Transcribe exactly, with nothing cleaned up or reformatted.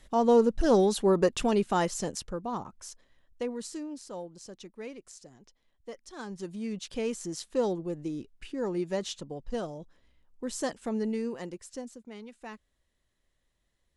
Although the pills were but twenty-five cents per box, they were soon sold to such a great extent that tons of huge cases filled with the purely vegetable pill were sent from the new and extensive manufacturing